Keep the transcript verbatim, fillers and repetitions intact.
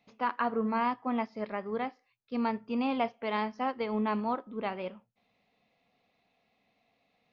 está abrumada con las cerraduras que mantienen la esperanza de un amor duradero.